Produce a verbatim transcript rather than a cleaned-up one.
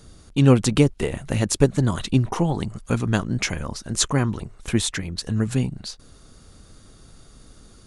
In order to get there, they had spent the night in crawling over mountain trails and scrambling through streams and ravines.